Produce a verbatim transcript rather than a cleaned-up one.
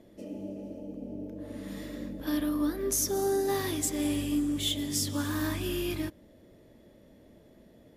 But one soul lies anxious, wide